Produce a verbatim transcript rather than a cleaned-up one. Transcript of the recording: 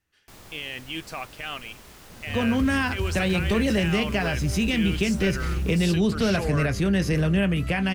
in Utah County. Con una trayectoria de décadas y siguen vigentes en el gusto de las generaciones en la Unión Americana.